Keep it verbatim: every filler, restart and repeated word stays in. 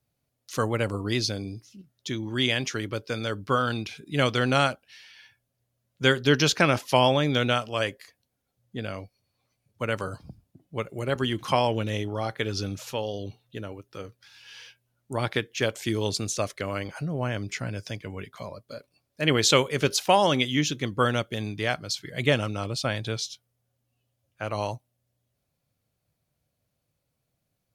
for whatever reason, do re-entry, but then they're burned. You know, they're not, they're, they're just kind of falling. They're not like, you know, whatever, what, whatever you call when a rocket is in full, you know, with the rocket jet fuels and stuff going. I don't know why I'm trying to think of what you call it, but anyway, so if it's falling, it usually can burn up in the atmosphere. Again, I'm not a scientist at all.